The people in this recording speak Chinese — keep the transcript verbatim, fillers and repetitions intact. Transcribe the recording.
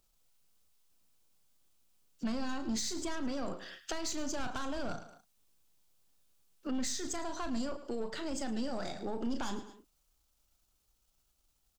没有啊，你释迦没有，翻译十六叫巴勒。我们释迦的话没有，我看了一下没有哎，我你把